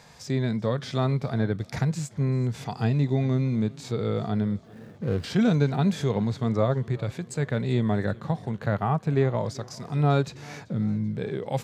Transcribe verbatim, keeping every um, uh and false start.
Szene in Deutschland, eine der bekanntesten Vereinigungen mit äh, einem äh, schillernden Anführer, muss man sagen. Peter Fitzek, ein ehemaliger Koch und Karatelehrer aus Sachsen-Anhalt, ähm, oft